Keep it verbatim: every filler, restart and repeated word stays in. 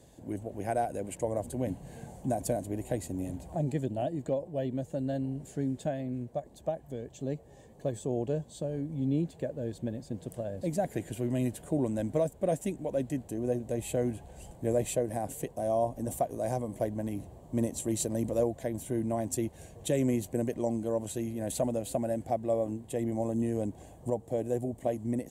with what we had out there was strong enough to win. And that turned out to be the case in the end. And given that, you've got Weymouth and then Frome Town back-to-back virtually, close order, so you need to get those minutes into players. Exactly, because we may need to call on them. But I, but I think what they did do, they, they showed, you know, they showed how fit they are in the fact that they haven't played many minutes recently, but they all came through ninety. Jamie's been a bit longer, obviously. You know, some of them, some of them, Pablo and Jamie Molyneux and Rob Purdy, they've all played minutes